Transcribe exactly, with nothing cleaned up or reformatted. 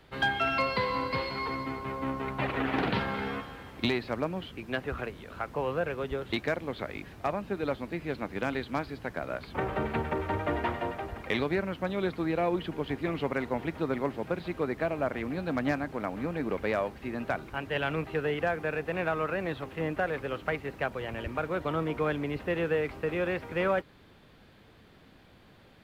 Les hablamos Ignacio Jarillo, Jacobo de Regoyos y Carlos Saiz. Avance de las noticias nacionales más destacadas. El gobierno español estudiará hoy su posición sobre el conflicto del Golfo Pérsico de cara a la reunión de mañana con la Unión Europea Occidental. Ante el anuncio de Irak de retener a los rehenes occidentales de los países que apoyan el embargo económico, el Ministerio de Exteriores creó